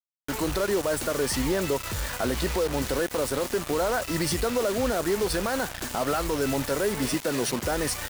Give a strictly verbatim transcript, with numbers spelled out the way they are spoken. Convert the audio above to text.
Al contrario, va a estar recibiendo al equipo de Monterrey para cerrar temporada y visitando Laguna, abriendo semana. Hablando de Monterrey, visitan los Sultanes